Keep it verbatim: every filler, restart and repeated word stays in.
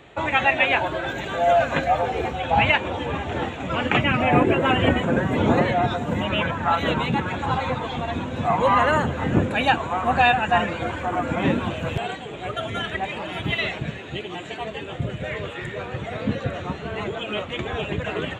भैया वो क्या आता है